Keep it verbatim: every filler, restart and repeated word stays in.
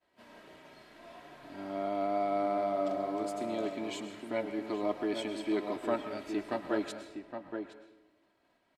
Uh, listing the other conditions for prevent vehicle operation of this vehicle. Front, let's see, front brakes, front brakes.